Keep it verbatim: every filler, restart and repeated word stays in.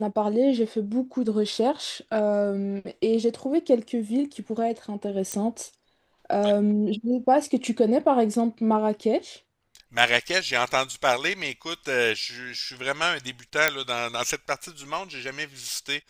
On a parlé, j'ai fait beaucoup de recherches euh, et j'ai trouvé quelques villes qui pourraient être intéressantes. Euh, je ne sais pas, est-ce que tu connais par exemple Marrakech? Marrakech, j'ai entendu parler, mais écoute, euh, je, je suis vraiment un débutant là, dans, dans cette partie du monde, j'ai jamais visité.